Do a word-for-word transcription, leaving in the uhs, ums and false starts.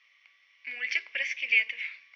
мультик про скелетов.